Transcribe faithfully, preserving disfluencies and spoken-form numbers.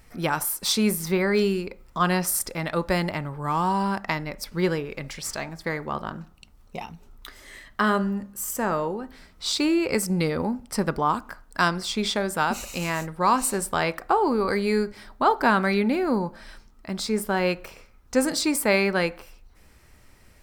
Yes, she's very honest and open and raw, and it's really interesting. It's very well done. Yeah. Um, so she is new to the block. Um, she shows up and Ross is like, oh, are you welcome? Are you new? And she's like, doesn't she say like,